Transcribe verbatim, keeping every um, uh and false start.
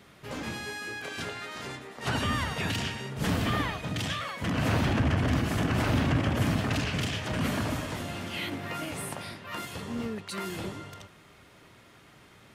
Can this new do?